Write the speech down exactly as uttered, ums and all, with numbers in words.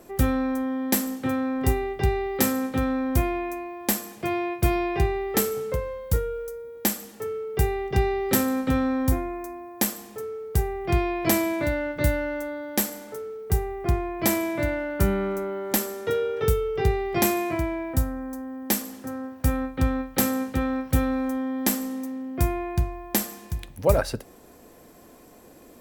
Voilà, c'est